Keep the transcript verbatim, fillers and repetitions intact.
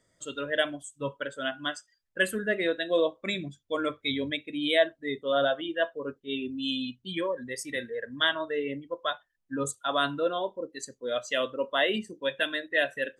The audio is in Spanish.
nosotros éramos dos personas más. Resulta que yo tengo dos primos con los que yo me crié de toda la vida porque mi tío, es decir, el hermano de mi papá, los abandonó porque se fue hacia otro país, supuestamente a hacer